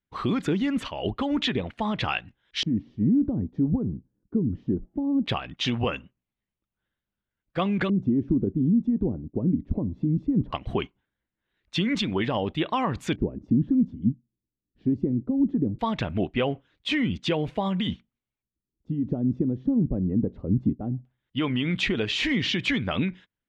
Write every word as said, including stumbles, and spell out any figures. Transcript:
菏泽烟草高质量发展是时代之问，更是发展之问。刚刚结束的第一阶段管理创新现场会，紧紧围绕第二次转型升级、实现高质量发展目标聚焦发力，既展现了上半年的成绩单，又明确了蓄势聚能、